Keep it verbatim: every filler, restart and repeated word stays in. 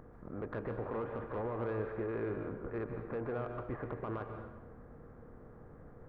με κάτι αποχρώσεις ασπρόμαυρες και ε, φαίνεται ένα απίστευτο πανάκι.